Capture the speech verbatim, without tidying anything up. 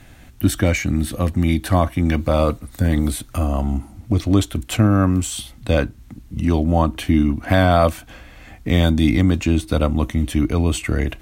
discussions of me talking about things um, with a list of terms that you'll want to have and the images that I'm looking to illustrate.